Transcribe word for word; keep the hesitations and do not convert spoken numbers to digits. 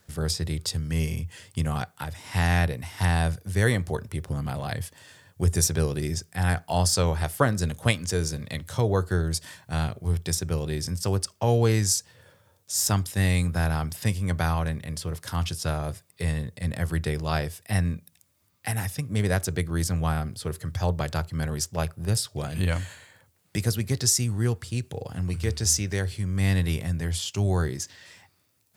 Diversity to me, you know, I, I've had and have very important people in my life with disabilities. And I also have friends and acquaintances and, and coworkers uh, with disabilities. And so it's always something that I'm thinking about and, and sort of conscious of in, in everyday life. And and I think maybe that's a big reason why I'm sort of compelled by documentaries like this one. Yeah. Because we get to see real people and we get to see their humanity and their stories.